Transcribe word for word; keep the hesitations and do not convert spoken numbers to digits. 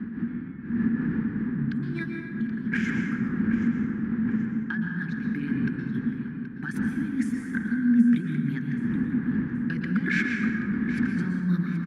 Дуня или Шок. Однажды перед Дуней поставили странный предмет. «Это горшок», — сказала мама.